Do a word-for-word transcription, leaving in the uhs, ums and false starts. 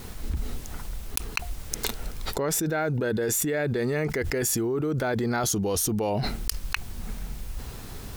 Kɔsiɖa gbe ɖe sia ɖe nye ŋkeke si woɖo da ɖi na subɔsubɔ.